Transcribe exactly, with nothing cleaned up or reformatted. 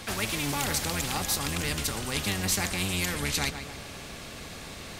Awakening bar is going up, so I'm going to be able to awaken in a second here, which I...